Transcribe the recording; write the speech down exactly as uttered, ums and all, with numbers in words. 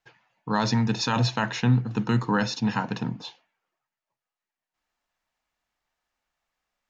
raising the dissatisfaction of the Bucharest inhabitants.